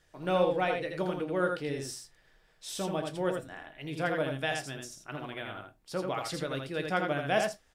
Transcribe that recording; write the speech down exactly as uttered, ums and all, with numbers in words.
know, right, that going to work is so much more than that. And you talk about investments. I don't want to get on a soapbox here, but like you like talk about investments.